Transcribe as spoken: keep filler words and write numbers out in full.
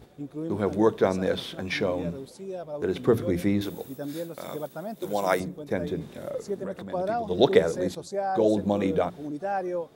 who have worked on this and shown that it's perfectly feasible. Uh, the one I tend to uh, recommend people to look at, at least, gold money dot com.